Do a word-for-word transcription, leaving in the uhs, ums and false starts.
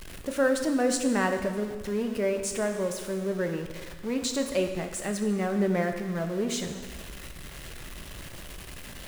The first and most dramatic of the three great struggles for liberty reached its apex, as we know, in the American Revolution.